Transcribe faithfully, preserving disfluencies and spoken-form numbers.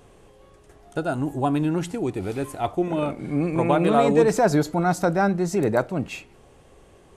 Da, da, nu, oamenii nu știu, uite, vedeți, acum nu, probabil... Nu ne interesează, eu spun asta de ani de zile, de atunci.